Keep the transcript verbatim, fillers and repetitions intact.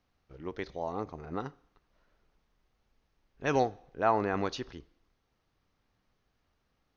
L'O P trois un quand même, hein. Mais bon, là on est à moitié prix.